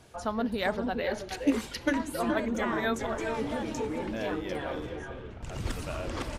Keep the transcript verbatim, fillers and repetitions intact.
Someone, whoever that is, please turn it on. I can hear my own voice.